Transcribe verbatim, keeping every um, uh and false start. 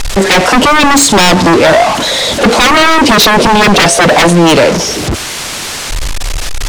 by clicking on the small blue arrow. The plan orientation can be adjusted as needed.